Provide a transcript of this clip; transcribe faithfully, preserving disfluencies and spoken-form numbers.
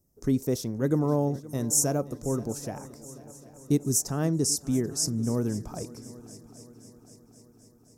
pre-fishing rigmarole, and set up the portable shack. It was time to spear some northern pike.